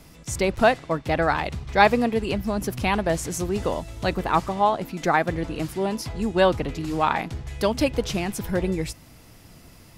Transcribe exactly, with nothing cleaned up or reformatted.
Stay put or get a ride. Driving under the influence of cannabis is illegal. Like with alcohol, if you drive under the influence, you will get a D U I. Don't take the chance of hurting your